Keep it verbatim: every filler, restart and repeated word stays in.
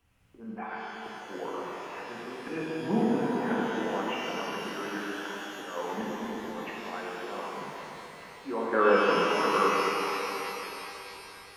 And that's for this movement has launched a number of years ago, launched by um, Theo Harris and